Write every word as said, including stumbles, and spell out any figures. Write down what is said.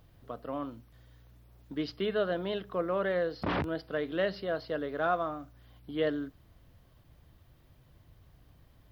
Patrón, vestido de mil colores, nuestra iglesia se alegraba y el